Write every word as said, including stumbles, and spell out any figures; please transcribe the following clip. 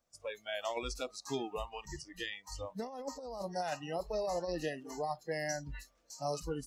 play Madden. All this stuff is cool, but I want to get to the game. So no, I don't play a lot of Madden. You know, I play a lot of other games. Rock Band. That was pretty